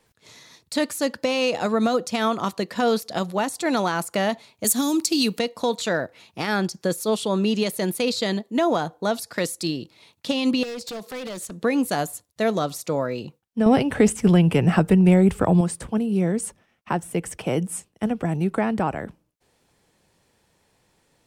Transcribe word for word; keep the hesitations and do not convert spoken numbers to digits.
Tooksuk Bay, a remote town off the coast of western Alaska, is home to Yupik culture and the social media sensation Noah Loves Christy. K N B A's Jill Freitas brings us their love story. Noah and Christy Lincoln have been married for almost twenty years, have six kids, and a brand new granddaughter.